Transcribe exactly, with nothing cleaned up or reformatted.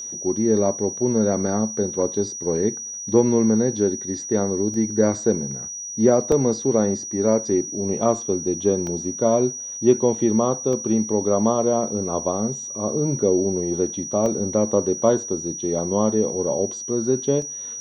bucurie la propunerea mea pentru acest proiect, domnul manager Cristian Rudic de asemenea. Iată, măsura inspirației unui astfel de gen muzical e confirmată prin programarea în avans a încă unui recital în data de paisprezece ianuarie, ora optsprezece,